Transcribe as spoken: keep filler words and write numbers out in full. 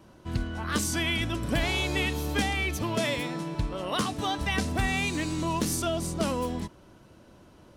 I see the pain, it fades away. Oh, but that pain, it moves so slow.